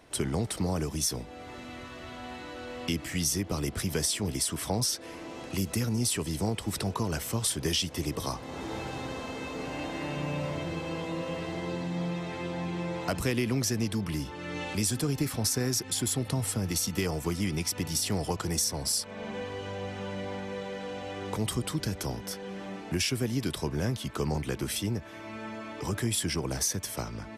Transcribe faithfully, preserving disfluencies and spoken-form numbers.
lentement à l'horizon. Épuisés par les privations et les souffrances, les derniers survivants trouvent encore la force d'agiter les bras. Après les longues années d'oubli, les autorités françaises se sont enfin décidées à envoyer une expédition en reconnaissance. Contre toute attente, le chevalier de Tromelin, qui commande la Dauphine, recueille ce jour-là sept femmes.